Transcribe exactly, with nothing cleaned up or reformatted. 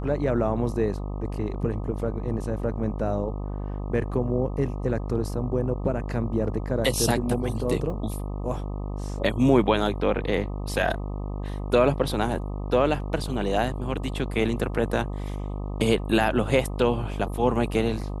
película y hablábamos de eso, de que, por ejemplo, en esa de Fragmentado, ver cómo el, el actor es tan bueno para cambiar de carácter de un momento a Exactamente. otro. Uf, Oh, es muy buen actor. Eh, o sea, todos los personajes, todas las personalidades, mejor dicho, que él interpreta, eh, la- los gestos, la forma en que él